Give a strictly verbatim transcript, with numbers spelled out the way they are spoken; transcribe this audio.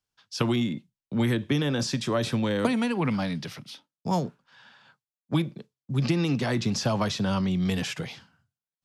So we we had been in a situation where... What do you mean it would have made any difference? Well, we we didn't engage in Salvation Army ministry.